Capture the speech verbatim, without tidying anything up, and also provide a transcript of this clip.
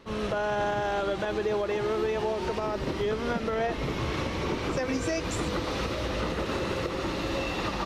Uh, remember the whatever we walk about. Do you remember it? seventy-six?